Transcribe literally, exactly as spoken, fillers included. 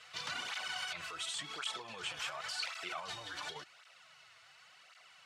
And for super slow motion shots, the Osmo Record